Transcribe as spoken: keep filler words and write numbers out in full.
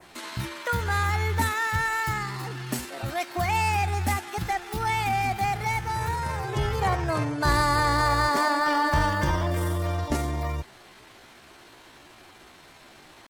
Tu maldad, pero recuerda que te puede revolver. Ya no más.